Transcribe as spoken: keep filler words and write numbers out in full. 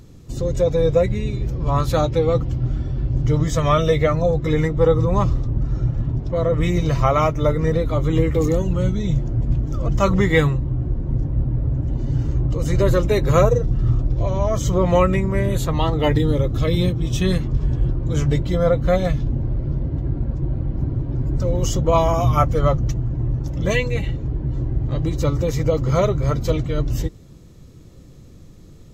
सोचा तो ये था कि वहां से आते वक्त जो भी सामान लेके आऊंगा वो क्लिनिक पे रख दूंगा, पर अभी हालात लग नहीं रहे, काफी लेट हो गया हूँ मैं भी और थक भी गया हूँ। तो सीधा चलते घर, और सुबह मॉर्निंग में सामान गाड़ी में रखा ही है, पीछे कुछ डिक्की में रखा है, तो सुबह आते वक्त लेंगे। अभी चलते सीधा घर, घर चल के अब